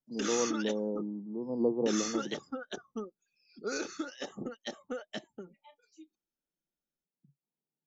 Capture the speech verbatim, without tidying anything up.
اللي هو ال- اللون الازرق اللي هناك ده.